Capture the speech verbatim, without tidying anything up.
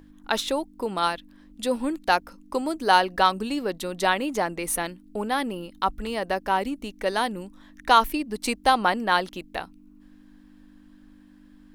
ਅਸ਼ੋਕ ਕੁਮਾਰ, ਜੋ ਹੁਣ ਤੱਕ ਕੁਮੁਦਲਾਲ ਗਾਂਗੁਲੀ ਵਜੋਂ ਜਾਣੇ ਜਾਂਦੇ ਸਨ, ਉਨ੍ਹਾਂ ਨੇ ਆਪਣੀ ਅਦਾਕਾਰੀ ਦੀ ਕਲਾ ਨੂੰ ਕਾਫ਼ੀ ਦੁਚਿੱਤਾ ਮਨ ਨਾਲ ਕੀਤਾ।